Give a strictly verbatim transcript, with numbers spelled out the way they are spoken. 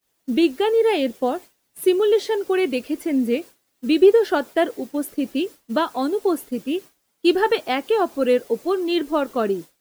বিজ্ঞানীরা এরপর সিমুলেশন করে দেখেছেন যে বিবিধ সত্তার উপস্থিতি বা অনুপস্থিতি কিভাবে একে অপরের ওপর নির্ভর করে।